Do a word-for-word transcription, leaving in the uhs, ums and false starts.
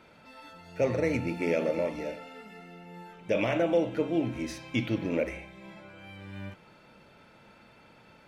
Que el rei digué a la noia: «Demana'm el que vulguis i t'ho donaré».